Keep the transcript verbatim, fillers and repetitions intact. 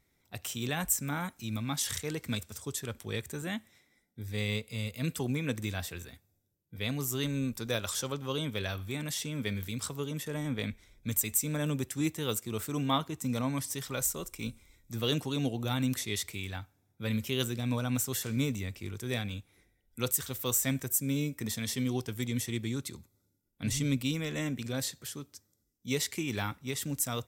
הקהילה עצמה היא ממש חלק מההתפתחות של הפרויקט הזה, והם תורמים לגדילה של זה. והם עוזרים, אתה יודע, לחשוב על דברים ולהביא אנשים, והם מביאים חברים שלהם, והם מצייצים עלינו בטוויטר, אז כאילו אפילו מרקטינג אני לא ממש צריך לעשות, כי דברים קורים אורגניים כשיש קהילה. ואני מכיר את זה גם מעולם הסושיאל מדיה, כאילו, אתה יודע, אני לא צריך לפרסם את עצמי כדי שאנשים יראו את הוידאוים שלי ביוטיוב. אנשים מגיעים אליהם בגלל שפשוט יש קהילה, יש מוצר